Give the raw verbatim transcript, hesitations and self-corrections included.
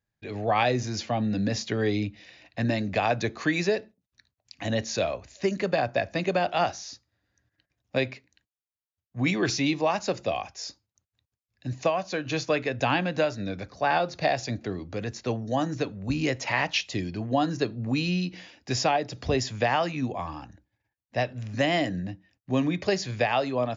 arises from the mystery, and then God decrees it, and it's so. Think about that. Think about us. Like, we receive lots of thoughts, and thoughts are just like a dime a dozen. They're the clouds passing through, but it's the ones that we attach to, the ones that we decide to place value on, that then when we place value on a